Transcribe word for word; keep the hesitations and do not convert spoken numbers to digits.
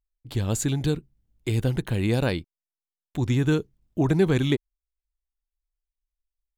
Gas cylinder ഏതാണ്ട് കഴിയാറായി. പുതിയത് ഉടനെ വരില്ലേ?